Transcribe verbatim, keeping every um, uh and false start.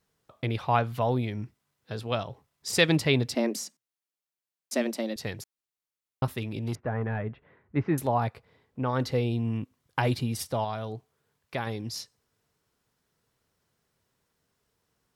any high volume as well. seventeen attempts, seventeen attempts. Nothing in this day and age. This is like nineteen eighties style games.